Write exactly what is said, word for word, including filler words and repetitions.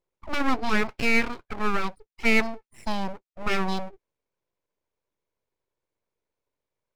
Newyddion i'r rwyd dim ffôn melon.